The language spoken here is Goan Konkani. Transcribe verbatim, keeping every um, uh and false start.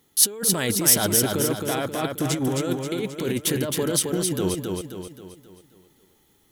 चड म्हायती सादर करप टाळपाक तुजी वळख एक परिच्छेदा परस उणी दवर.